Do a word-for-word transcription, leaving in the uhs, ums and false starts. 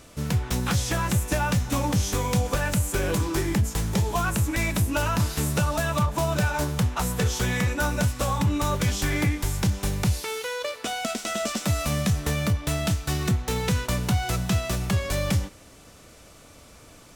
А щастя душу веселить, у вас міцна сталева воля, а стежина невтомно біжить.